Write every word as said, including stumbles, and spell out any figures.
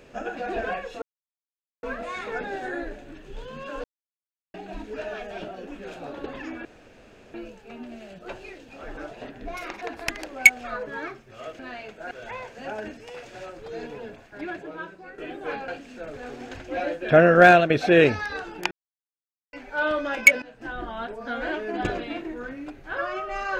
Turn it around, let me see. Oh my goodness, how awesome. That's funny. I know.